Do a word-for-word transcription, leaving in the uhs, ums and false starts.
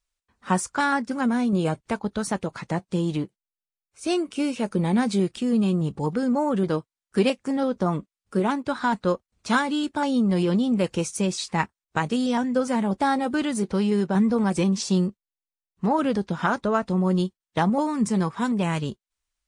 ハスカーズが前にやったことさと語っている。せんきゅうひゃくななじゅうきゅうねんにボブ・モールド、クレッグ・ノートン、グラント・ハート、チャーリー・パインのよにんで結成したバディ&ザ・ロターナブルズというバンドが前身。モールドとハートは共にラモーンズのファンであり、